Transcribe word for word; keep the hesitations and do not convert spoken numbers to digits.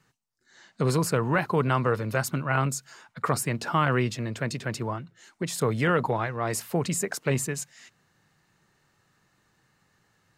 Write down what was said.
There was also a record number of investment rounds across the entire region in twenty twenty-one, which saw Uruguay rise forty-six places